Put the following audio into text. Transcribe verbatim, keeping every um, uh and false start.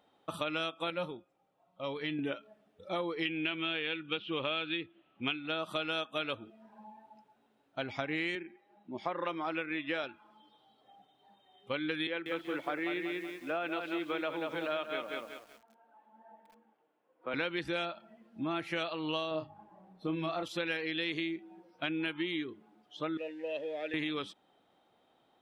خلاق له أو إن أو إنما يلبس هذه من لا خلاق له. الحرير محرم على الرجال، فالذي يلبس الحرير لا نصيب له في الآخرة. فلبث ما شاء الله، ثم أرسل إليه النبي صلى الله عليه وسلم